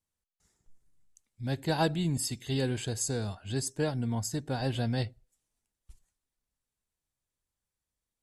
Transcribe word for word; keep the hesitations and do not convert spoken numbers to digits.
Ma carabine! s'écria le chasseur, j'espère ne m'en séparer jamais !